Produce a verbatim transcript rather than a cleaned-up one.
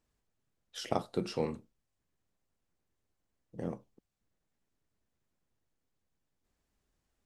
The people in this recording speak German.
Schlachtet schon. Ja.